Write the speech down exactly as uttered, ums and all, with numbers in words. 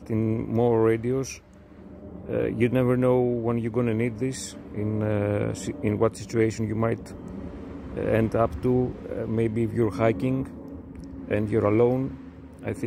In more radios, uh, you never know when you're gonna need this, in uh, in what situation you might end up to. Uh, maybe if you're hiking and you're alone, I think